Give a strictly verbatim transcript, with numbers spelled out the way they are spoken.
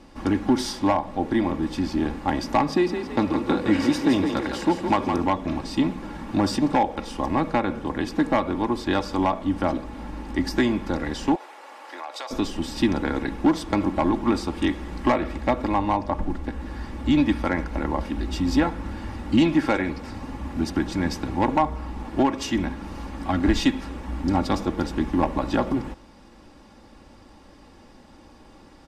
recurs la o primă decizie a instanței, pentru că există interesul, m-ați întrebat cum mă simt, mă simt ca o persoană care dorește ca adevărul să iasă la iveală. Există interesul prin această susținere în recurs pentru ca lucrurile să fie clarificate la înalta curte. Indiferent care va fi decizia, indiferent despre cine este vorba, oricine a greșit din această perspectivă a plagiatului,